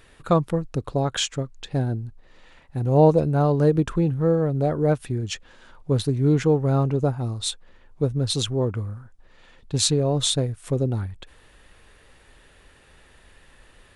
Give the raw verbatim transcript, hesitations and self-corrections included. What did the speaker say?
comfort the clock struck ten, and all that now lay between her and that refuge was the usual round of the house with Missus Wardour, to see all safe for the night.